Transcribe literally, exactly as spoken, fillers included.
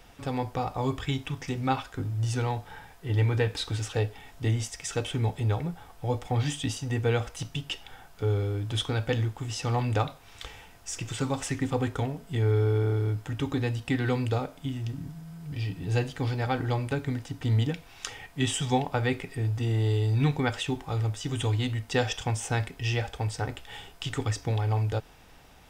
notamment pas repris toutes les marques d'isolants et les modèles, parce que ce serait des listes qui seraient absolument énormes. On reprend juste ici des valeurs typiques euh, de ce qu'on appelle le coefficient lambda. Ce qu'il faut savoir, c'est que les fabricants, euh, plutôt que d'indiquer le lambda, ils, ils indiquent en général le lambda que multiplie mille, et souvent avec des noms commerciaux. Par exemple, si vous auriez du T H trente-cinq G R trente-cinq qui correspond à un lambda